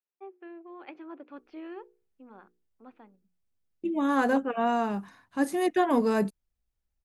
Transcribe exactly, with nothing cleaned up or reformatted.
え、すごい。え、じゃあまだ途中今、まさに。今、だから、始めたのが